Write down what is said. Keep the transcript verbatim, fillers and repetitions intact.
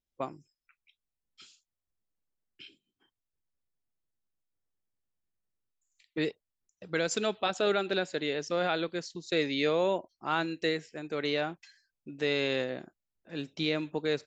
Vamos. Eh, Pero eso no pasa durante la serie, eso es algo que sucedió antes, en teoría, de el tiempo que